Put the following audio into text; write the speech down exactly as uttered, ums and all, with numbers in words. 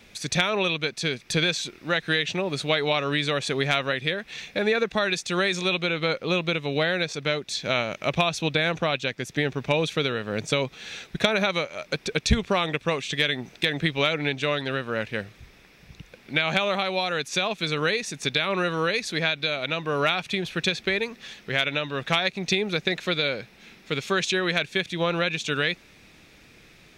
the town a little bit to, to this recreational, this whitewater resource that we have right here. And the other part is to raise a little bit of a, a little bit of awareness about uh, a possible dam project that's being proposed for the river. And so we kind of have a, a, a two-pronged approach to getting getting people out and enjoying the river out here. Now, Hell or High Water itself is a race. It's a downriver race. We had uh, a number of raft teams participating. We had a number of kayaking teams. I think for the for the first year we had fifty-one registered races.